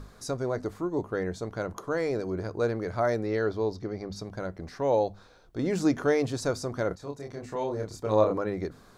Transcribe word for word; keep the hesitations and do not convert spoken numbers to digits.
something like the frugal crane or some kind of crane that would let him get high in the air as well as giving him some kind of control. But usually cranes just have some kind of tilting control. You have to spend a lot of money to get